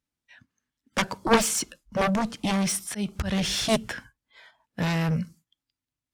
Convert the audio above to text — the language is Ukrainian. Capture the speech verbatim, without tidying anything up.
Так ось, мабуть, і ось цей перехід